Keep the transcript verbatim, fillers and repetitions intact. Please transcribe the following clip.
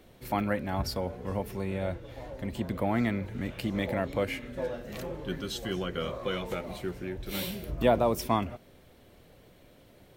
fun right now, so we're hopefully uh, going to keep it going and make, keep making our push. Did this feel like a playoff atmosphere for you tonight? Yeah, that was fun.